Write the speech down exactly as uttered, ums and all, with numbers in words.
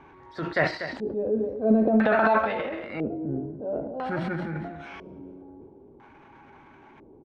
Sukses. Karena kami dapat H P.